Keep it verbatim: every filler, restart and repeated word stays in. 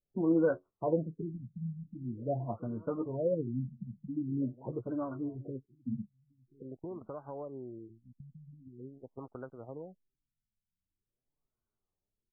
اسمه ايه ده؟ هذا انت بتقول ده عشان يسبب الروايه اللي انت بتحب فريق عظيم كده. الاثنين بصراحة، هو ال- الأفلام كلها بتبقى حلوة.